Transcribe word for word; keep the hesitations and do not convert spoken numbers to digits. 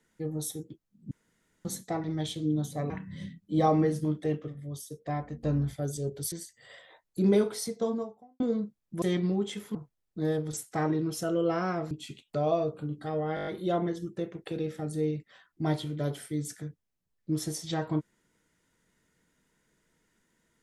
Porque você você está ali mexendo no celular e ao mesmo tempo você está tentando fazer outras coisas. E meio que se tornou comum. Você é multifuncional, né? Você está ali no celular, no TikTok, no Kawaii, e ao mesmo tempo querer fazer uma atividade física. Não sei se já aconteceu.